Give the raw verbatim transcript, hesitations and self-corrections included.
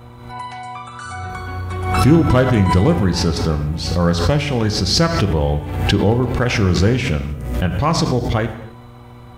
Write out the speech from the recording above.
Fuel piping delivery systems are especially susceptible to overpressurization and possible pipe